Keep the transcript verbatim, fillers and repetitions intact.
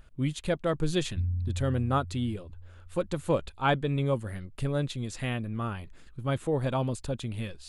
We each kept our position, determined not to yield. Foot to foot, I bending over him, clenching his hand in mine, with my forehead almost touching his.